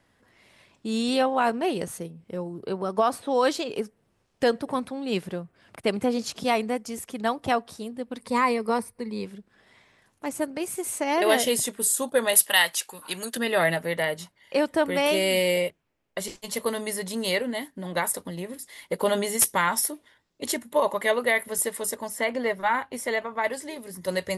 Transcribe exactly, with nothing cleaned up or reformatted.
E eu amei, assim. Eu, eu gosto hoje eu- tanto quanto um livro. Porque tem muita gente que ainda diz que não quer o Kindle porque, ah, eu gosto do livro. Mas sendo bem Eu sincera, achei isso, tipo, super mais prático e muito melhor, na verdade. eu também. Porque a gente economiza dinheiro, né? Não gasta com livros, economiza espaço. E, tipo, pô, qualquer lugar que você for, você consegue levar e você leva vários livros. Então,